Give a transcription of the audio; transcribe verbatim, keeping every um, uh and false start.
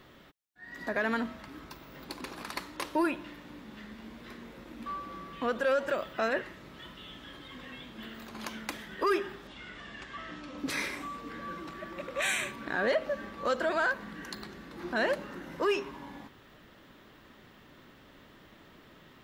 Saca la mano. ¡Uy! Otro, otro. A ver. ¡Uy! A ver. Otro más. A ver. ¡Uy!